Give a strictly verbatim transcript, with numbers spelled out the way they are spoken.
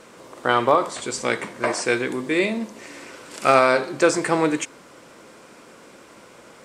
Brown box, just like they said it would be. Uh, it doesn't come with the